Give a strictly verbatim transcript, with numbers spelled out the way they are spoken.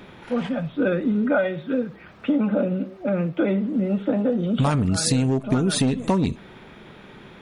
拉明士活表示，當然